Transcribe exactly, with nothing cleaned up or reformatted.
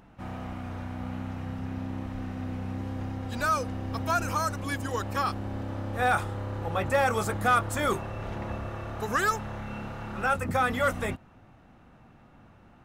You know, I find it hard to believe you were a cop. Yeah, well, my dad was a cop, too. For real? Not the kind you're thinking.